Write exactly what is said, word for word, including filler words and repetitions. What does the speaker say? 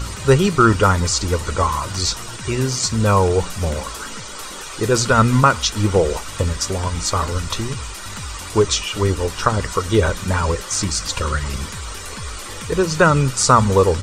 The Hebrew dynasty of the gods is no more. It has done much evil in its long sovereignty, which we will try to forget now it ceases to reign. It has done some little